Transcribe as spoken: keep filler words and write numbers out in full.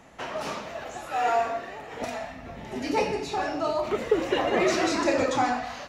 So, did you take the trundle? I'm pretty sure she took the trundle.